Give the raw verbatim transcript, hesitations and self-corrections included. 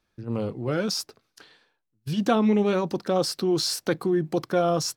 Můžeme uvést. Vítám u nového podcastu Stackuj podcast.